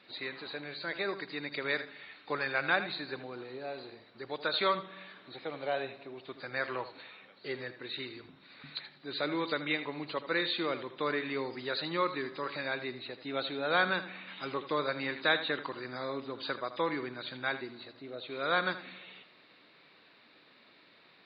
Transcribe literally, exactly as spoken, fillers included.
residentes en el extranjero, que tiene que ver con el análisis de modalidades de, de votación. Consejero Andrade, qué gusto tenerlo en el presidio. Les saludo también con mucho aprecio al doctor Elio Villaseñor, director general de Iniciativa Ciudadana, al doctor Daniel Thatcher, coordinador del Observatorio Binacional de Iniciativa Ciudadana,